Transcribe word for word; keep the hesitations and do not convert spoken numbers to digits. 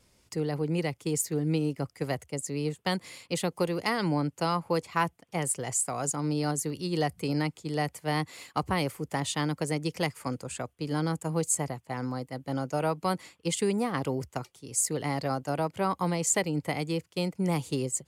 tőle, hogy mire készül még a következő évben, és akkor ő elmondta, hogy hát ez lesz az, ami az ő életének, illetve a pályafutásának az egyik legfontosabb pillanata, hogy szerepel majd ebben a darabban, és ő nyár óta készül erre a darabra, amely szerinte egyébként nehéz